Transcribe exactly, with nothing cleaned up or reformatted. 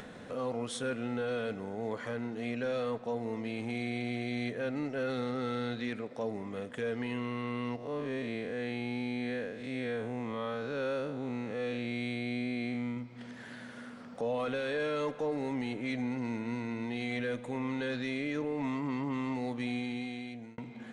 أرسلنا نوحا إلى قومه أن أنذر قومك من قبل أن يأتيهم عذاب أليم قال يا قوم إني لكم نذير مبين